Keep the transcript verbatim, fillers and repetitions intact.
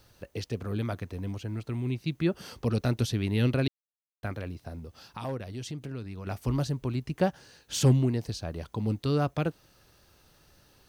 este problema que tenemos en nuestro municipio, por lo tanto se vinieron realizando. Están realizando. Ahora, yo siempre lo digo, las formas en política son muy necesarias, como en toda parte.